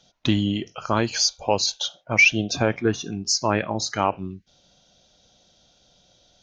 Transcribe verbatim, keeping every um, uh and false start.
Die Reichspost erschien täglich in zwei Ausgaben.